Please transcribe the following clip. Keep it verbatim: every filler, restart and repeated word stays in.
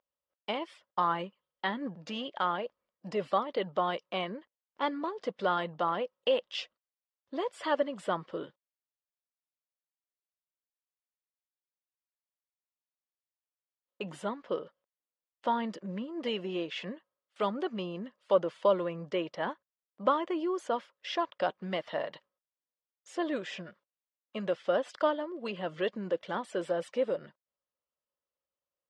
f I and d I divided by n and multiplied by h. Let's have an example. Example: find mean deviation from the mean for the following data by the use of shortcut method. Solution: in the first column we have written the classes as given.